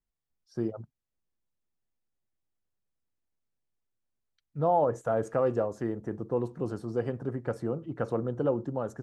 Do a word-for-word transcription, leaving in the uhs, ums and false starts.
Sí, no, está descabellado, sí, entiendo todos los procesos de gentrificación y casualmente la última vez que